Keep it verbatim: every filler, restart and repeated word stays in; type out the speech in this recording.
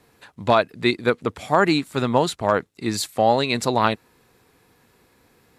But the, the, the party, for the most part, is falling into line.